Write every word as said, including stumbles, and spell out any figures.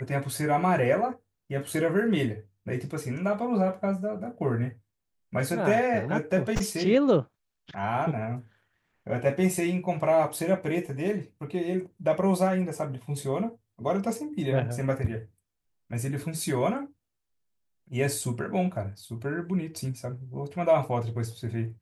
Eu tenho a pulseira amarela e a pulseira vermelha. Daí, tipo assim, não dá pra usar por causa da, da cor, né? Mas eu Ah, até, eu até pô, pensei. estilo? Ah, não. Eu até pensei em comprar a pulseira preta dele, porque ele dá pra usar ainda, sabe? Ele funciona. Agora ele tá sem pilha, né? Sem Aham. bateria. Mas ele funciona e é super bom, cara. Super bonito, sim, sabe? Vou te mandar uma foto depois pra você ver.